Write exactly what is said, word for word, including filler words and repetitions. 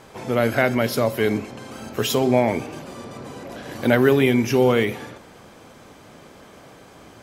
that I've had myself in for so long. And I really enjoy